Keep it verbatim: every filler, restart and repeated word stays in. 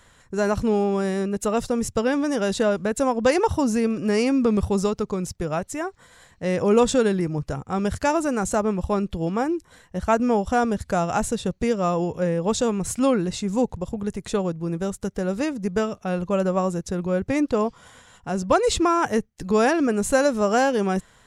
אז אנחנו נצרף את המספרים ונראה שבעצם ארבעים אחוזים נעים במחוזות הקונספירציה, או לא שוללים אותה. המחקר הזה נעשה במכון טרומן. אחד מעורכי המחקר, אסה שפירא, ראש המסלול לשיווק בחוג לתקשורת באוניברסיטת תל אביב, דיבר על כל הדבר הזה אצל גואל פינטו. אז בוא נשמע את גואל מנסה לברר עם